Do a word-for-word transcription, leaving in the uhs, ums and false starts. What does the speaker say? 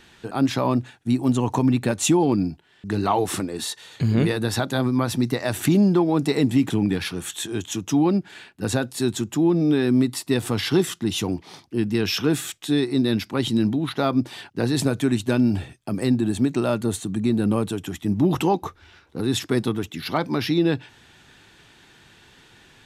anschauen, wie unsere Kommunikation gelaufen ist. Mhm. Ja, das hat dann was mit der Erfindung und der Entwicklung der Schrift äh, zu tun. Das hat äh, zu tun äh, mit der Verschriftlichung äh, der Schrift äh, in entsprechenden Buchstaben. Das ist natürlich dann am Ende des Mittelalters, zu Beginn der Neuzeit durch den Buchdruck. Das ist später durch die Schreibmaschine.